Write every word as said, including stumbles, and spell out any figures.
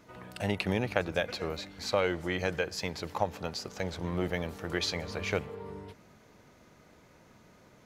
And he communicated that to us. So we had that sense of confidence that things were moving and progressing as they should.